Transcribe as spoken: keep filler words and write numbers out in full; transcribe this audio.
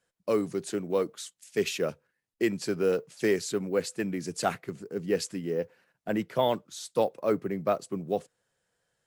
Overton, Wokes, Fisher into the fearsome West Indies attack of, of yesteryear. And he can't stop opening batsmen waft